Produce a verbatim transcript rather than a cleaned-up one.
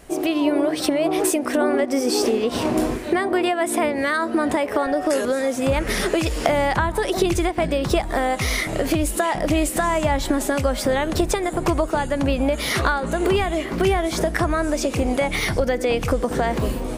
Biz bir yumruq kimi sinkron və düz işləyirik. Mən Quliyeva Səlimə, Altman Taekwondo klubunun üzvüyəm. Artıq ikinci dəfədir ki, freestyle yarışmasına qoşuluram. Keçən dəfə kuboklardan birini aldım. Bu yarışda komanda şəklində udacağıq kuboklar.